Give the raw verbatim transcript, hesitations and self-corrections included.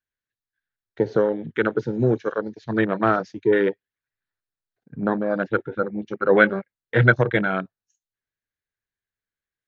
que son, que no pesan mucho, realmente son mi mamá, así que no me van a hacer pesar mucho, pero bueno, es mejor que nada.